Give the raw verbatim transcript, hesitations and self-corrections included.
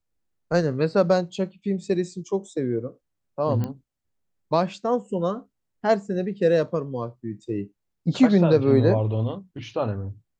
Aynen. Mesela ben Chucky film serisini çok seviyorum. Hı Tamam mı? hı. Baştan sona her sene bir kere yaparım o aktiviteyi. İki Kaç tane günde filmi böyle. vardı onun? Üç tane mi?